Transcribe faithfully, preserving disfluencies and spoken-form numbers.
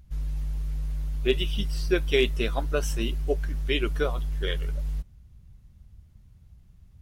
L'édifice qui a été remplacé occupait le chœur actuel.